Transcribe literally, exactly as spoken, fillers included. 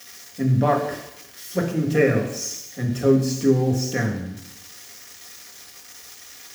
and bark, flicking tails, and toadstool stem.